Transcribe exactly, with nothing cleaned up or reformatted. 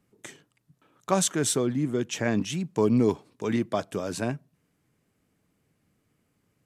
Qu'est-ce que ce livre change pour nous, pour les patoisins?